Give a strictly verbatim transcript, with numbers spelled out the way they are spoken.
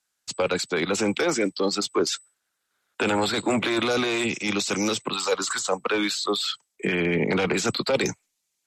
para expedir la sentencia. Entonces, pues, tenemos que cumplir la ley y los términos procesales que están previstos eh, en la ley estatutaria.